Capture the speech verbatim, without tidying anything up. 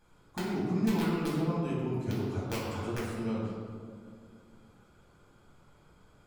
그리고 금리 올려도 사람들이 돈 계속 갖다가 가져다 쓰면